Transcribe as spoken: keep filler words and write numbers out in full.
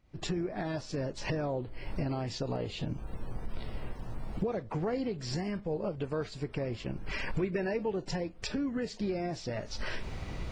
two assets held in isolation. What a great example of diversification. We've been able to take two risky assets,